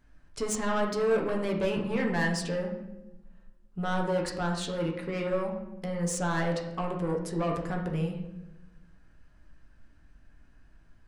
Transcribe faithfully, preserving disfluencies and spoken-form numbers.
'Tis how I do it when they bain't here, master, mildly expostulated Creole, in an aside audible to all the company.